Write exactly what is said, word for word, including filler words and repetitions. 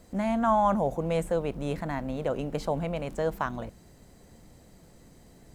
แน่นอนโหคุณเมย์เซอร์วิสดีขนาดนี้เดี๋ยวอิงไปชมให้เมเนเจอร์ฟังเลย